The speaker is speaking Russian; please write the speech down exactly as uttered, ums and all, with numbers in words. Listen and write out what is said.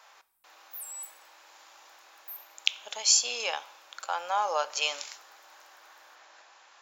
россия канал один